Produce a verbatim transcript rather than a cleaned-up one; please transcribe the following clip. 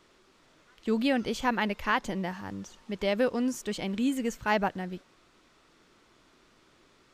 Yogi und ich haben eine Karte in der Hand, mit der wir uns durch ein riesiges Freibad navigieren.